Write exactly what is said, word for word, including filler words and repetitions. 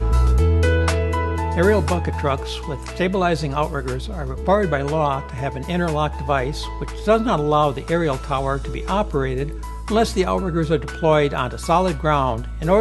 Aerial bucket trucks with stabilizing outriggers are required by law to have an interlock device which does not allow the aerial tower to be operated unless the outriggers are deployed onto solid ground in order